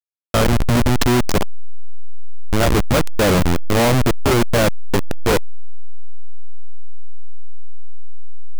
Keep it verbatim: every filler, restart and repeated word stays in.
That was much better. Long before that.